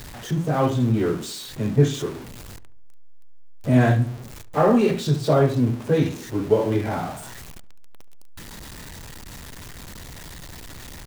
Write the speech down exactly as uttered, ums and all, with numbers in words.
two thousand years in history. And are we exercising faith with what we have?